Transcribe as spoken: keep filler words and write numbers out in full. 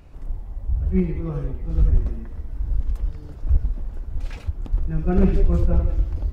Tapi itu hari itu hari. Yang kan kita